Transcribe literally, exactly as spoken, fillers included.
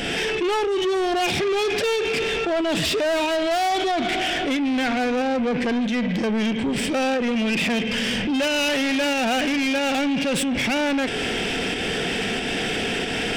نرجو رحمتك ونخشى عذابك إن عذابك الجد بالكفار ملحق. لا إله إلا أنت سبحانك.